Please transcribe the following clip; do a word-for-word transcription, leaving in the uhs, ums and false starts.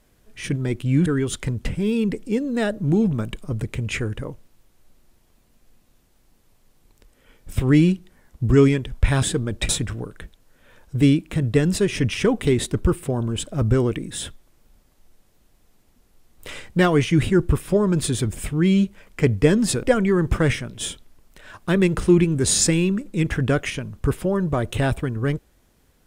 should make use of materials contained in that movement of the concerto. Three, brilliant passive message work. The cadenza should showcase the performer's abilities. Now, as you hear performances of three cadenzas, down your impressions. I'm including the same introduction performed by Catherine Rinck